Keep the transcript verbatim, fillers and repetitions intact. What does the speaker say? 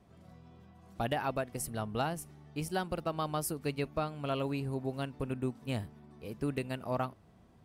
Pada abad ke sembilan belas, Islam pertama masuk ke Jepang melalui hubungan penduduknya, yaitu dengan orang